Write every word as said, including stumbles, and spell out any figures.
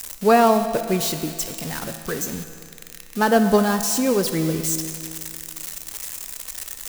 Well, but we should be taken out of prison. Madame Bonacieux was released.